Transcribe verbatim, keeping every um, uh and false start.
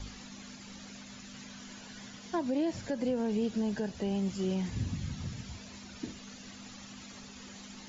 Обрезка древовидной гортензии.